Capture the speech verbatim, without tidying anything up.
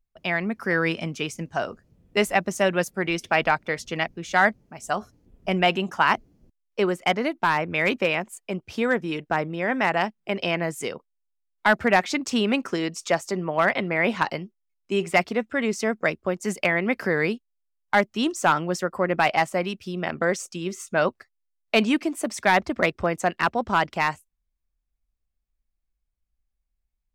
Aaron McCreary, and Jason Pogue. This episode was produced by Doctors Jeanette Bouchard, myself, and Megan Klatt. It was edited by Mary Vance and peer-reviewed by Mira Mehta and Anna Zhu. Our production team includes Justin Moore and Mary Hutton. The executive producer of Breakpoints is Aaron McCreary. Our theme song was recorded by S I D P member Steve Smoke. And you can subscribe to Breakpoints on Apple Podcasts,